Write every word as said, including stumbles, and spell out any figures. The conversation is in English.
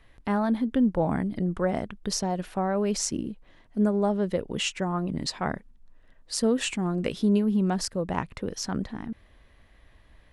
Alan had been born and bred beside a faraway sea, and the love of it was strong in his heart, so strong that he knew he must go back to it sometime.